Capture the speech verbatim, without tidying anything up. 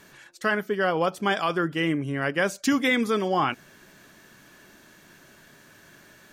I was trying to figure out what's my other game here. I guess two games in one.